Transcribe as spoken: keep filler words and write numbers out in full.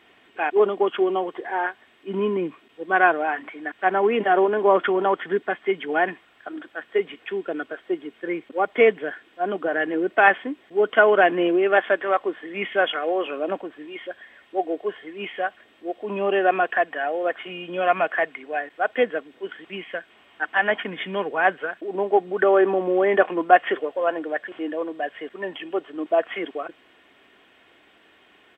uone kuchiona kuti a inini gomararo handina. Kana uinaro unenge wachiona kuti riri pastage one kana kuti pastage two kana pastage three. Wapedza vanogara newe pasi votaura newe vasati vakuzivisa zvavo zvavanokuzivisa, vogokuzivisa vokunyorera makadhi avo vachinyora makadhi iwayo. Vapedza kukuzivisa hapana chinhu chinorwadza, unongobuda imomo woenda kunobatsirwa kwavanenge vatienda unobatsirwa. Kune nzvimbo dzinobatsirwa.